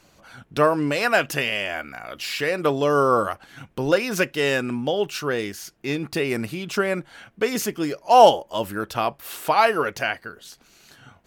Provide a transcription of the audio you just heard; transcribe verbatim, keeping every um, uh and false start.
Darmanitan, Chandelure, Blaziken, Moltres, Entei, and Heatran. Basically all of your top fire attackers.